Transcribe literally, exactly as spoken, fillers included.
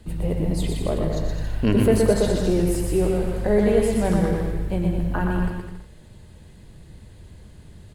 for the Hidden Histories Project. Mm-hmm. The first question is your earliest memory in any